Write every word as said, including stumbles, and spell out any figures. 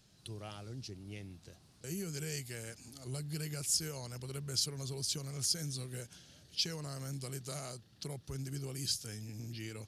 naturale, non c'è niente. Io direi che l'aggregazione potrebbe essere una soluzione, nel senso che c'è una mentalità troppo individualista in giro.